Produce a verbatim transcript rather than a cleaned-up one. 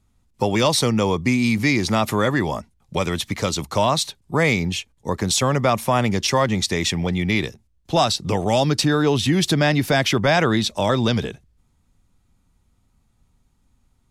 But we also know a B E V is not for everyone, whether it's because of cost, range, or concern about finding a charging station when you need it. Plus, the raw materials used to manufacture batteries are limited.